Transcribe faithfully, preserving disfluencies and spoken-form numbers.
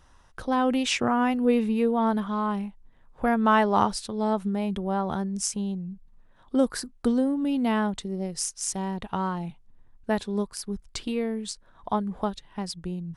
Cloudy shrine we view on high, where my lost love may dwell unseen, looks gloomy now to this sad eye that looks with tears on what has been.